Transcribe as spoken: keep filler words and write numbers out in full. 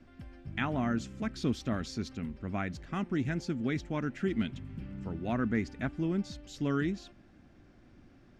Alar's FlexoStar system provides comprehensive wastewater treatment for water-based effluents, slurries,